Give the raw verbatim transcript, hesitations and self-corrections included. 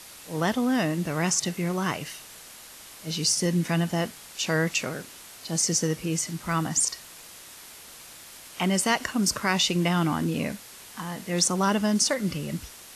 let alone the rest of your life, as you stood in front of that church or Justice of the Peace and promised. And as that comes crashing down on you, uh, there's a lot of uncertainty, and